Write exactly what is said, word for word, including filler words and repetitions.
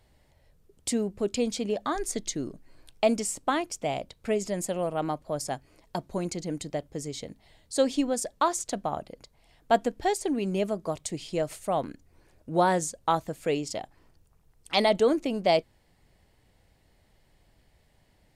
to potentially answer to. And despite that, President Cyril Ramaphosa appointed him to that position. So he was asked about it. But the person we never got to hear from was Arthur Fraser. And I don't think that